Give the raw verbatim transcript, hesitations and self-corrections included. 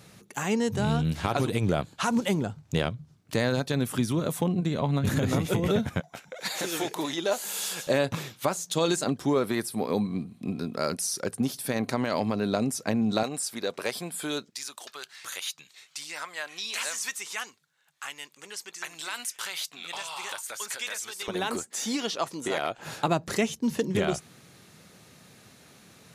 eine da. Hm, Hartmut also, Engler. Hartmut Engler. Ja. Der hat ja eine Frisur erfunden, die auch nach ihm benannt wurde. Fukuhila. Äh, was toll ist an Pur, jetzt, um, als, als Nicht-Fan kann man ja auch mal eine Lanz, einen Lanz wieder brechen für diese Gruppe Prechten. Die haben ja nie... Das ist witzig, Jan. Einen, wenn du es mit diesem Ein Lanz Prechten. Ja, das, oh, das, das, uns geht das, das mit dem Lanz tierisch auf den Sack. Ja. Aber Prechten finden wir ja. lustig.